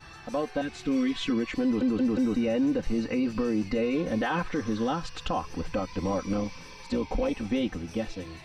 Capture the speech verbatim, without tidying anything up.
About that story, Sir Richmond was at the end of his Avebury day, and after his last talk with Doctor Martineau, still quite vaguely guessing.